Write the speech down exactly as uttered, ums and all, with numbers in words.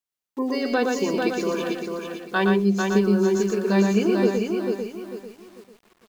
Да и ботинки тоже. Они ведь сделаны из крокодиловых.